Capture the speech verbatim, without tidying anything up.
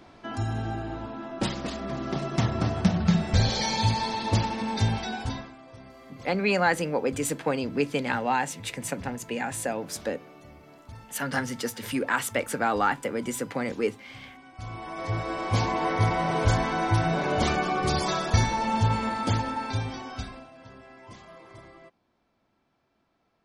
And realising what we're disappointed with in our lives, which can sometimes be ourselves, but sometimes it's just a few aspects of our life that we're disappointed with.